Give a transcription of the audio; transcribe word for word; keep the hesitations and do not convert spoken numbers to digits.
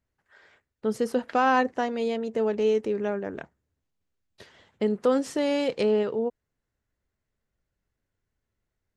Entonces eso es part-time, ella emite boleto y bla, bla, bla. Entonces, eh, hubo-